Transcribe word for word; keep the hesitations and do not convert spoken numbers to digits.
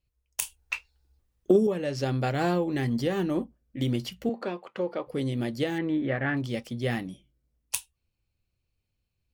Ua la zambarau na njano limechipuka kutoka kwenye majani ya rangi ya kijani.